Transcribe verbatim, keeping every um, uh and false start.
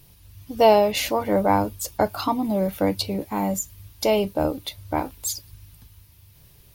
The shorter routes are commonly referred to as day boat routes.